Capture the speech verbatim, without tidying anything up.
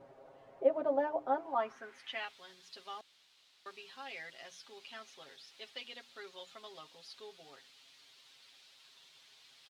It would allow unlicensed chaplains to volunteer or be hired as school counselors if they get approval from a local school board.